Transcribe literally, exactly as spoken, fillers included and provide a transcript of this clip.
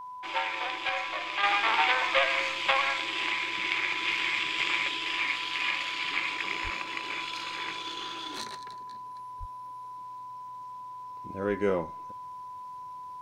There we go.